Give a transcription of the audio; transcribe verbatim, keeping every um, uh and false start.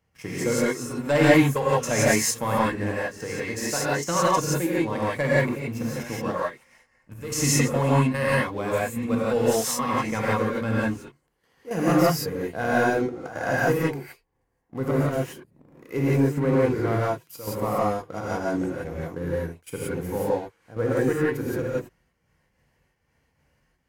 So they've got a taste finding an F T. It starts to feel like, okay, we're international break. This is the point now where, where they're all starting to gather momentum. Yeah, massively. Um, I think we've had, in, in the three wins we've had so far, um, and really should have been four, but in the group,